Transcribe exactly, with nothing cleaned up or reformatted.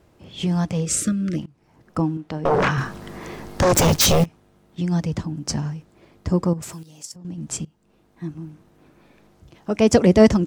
與我哋心靈共對話。多謝主與我哋同在，禱告奉耶穌名字，阿門。我繼續嚟到同